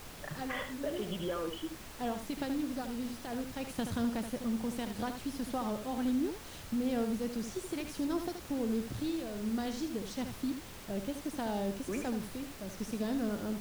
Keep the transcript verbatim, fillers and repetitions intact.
Alors, ça fait du bien aussi. Alors Stéphanie, vous arrivez juste à Lautrec, ça sera un, un concert gratuit ce soir euh, hors les murs, mais euh, vous êtes aussi sélectionné en fait pour le prix euh, Magide Cherfi. Euh, qu'est-ce que ça, qu'est-ce oui. que ça vous fait? Parce que c'est quand même un, un